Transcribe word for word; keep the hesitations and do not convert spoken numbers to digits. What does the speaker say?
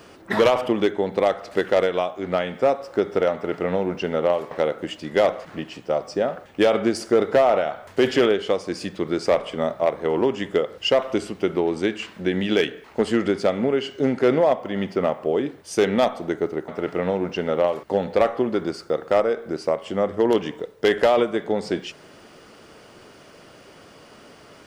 Draftul de contract pe care l-a înaintat către antreprenorul general care a câștigat licitația, iar descărcarea pe cele șase situri de sarcină arheologică, șapte sute douăzeci de mii lei. Consiliul Județean Mureș încă nu a primit înapoi, semnat de către antreprenorul general, contractul de descărcare de sarcină arheologică. Pe cale de consecință,